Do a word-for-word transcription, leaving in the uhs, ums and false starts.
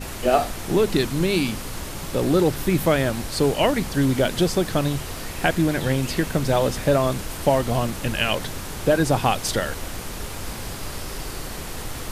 Yeah. Look at me, the little thief I am. So already three, we got Just Like Honey, Happy When It Rains, Here Comes Alice, Head On, Far Gone, and Out. That is a hot start.